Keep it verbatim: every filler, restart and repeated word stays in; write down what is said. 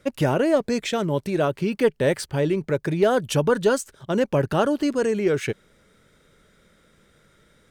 મેં ક્યારેય અપેક્ષા નહોતી રાખી કે ટેક્સ ફાઇલિંગ પ્રક્રિયા જબરજસ્ત અને પડકારોથી ભરેલી હશે.